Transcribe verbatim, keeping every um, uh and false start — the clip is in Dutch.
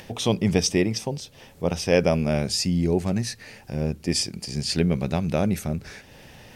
Ook zo'n investeringsfonds, waar zij dan uh, C E O van is. Uh, het is. Het is een slimme madame, daar niet van.